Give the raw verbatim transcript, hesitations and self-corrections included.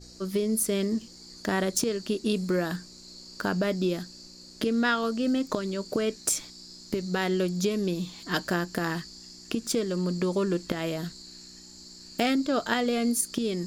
Vincent kacel ki Ibra Kabadia kimakogi me konyo kwet pi balo jami akaka ki celo muduku lutaya. Ento Alian Skin